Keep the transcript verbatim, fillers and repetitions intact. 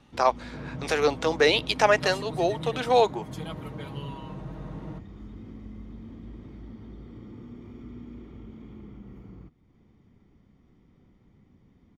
tal. Não tá jogando tão bem e tá metendo gol todo jogo.